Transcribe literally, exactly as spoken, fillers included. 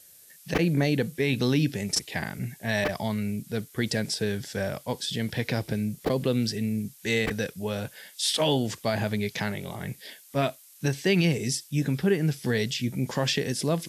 they made a big leap into Cannes uh, on the pretense of uh, oxygen pickup and problems in beer that were solved by having a canning line. But the thing is, you can put it in the fridge, you can crush it, it's lov-